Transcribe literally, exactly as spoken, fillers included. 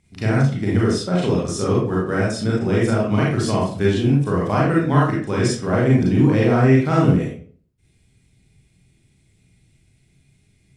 Cast, you can hear a special episode where Brad Smith lays out Microsoft's vision for a vibrant marketplace driving the new A I economy.